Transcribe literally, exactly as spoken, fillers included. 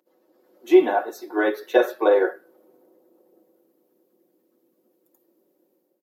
Gina is a great chess player.